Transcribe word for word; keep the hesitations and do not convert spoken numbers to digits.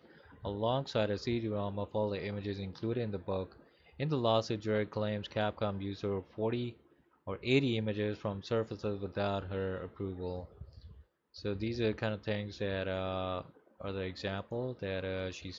alongside a C D-ROM of all the images included in the book. In the lawsuit, Jared claims Capcom used over forty or eighty images from surfaces without her approval. So these are the kind of things that uh, are the example that uh, she's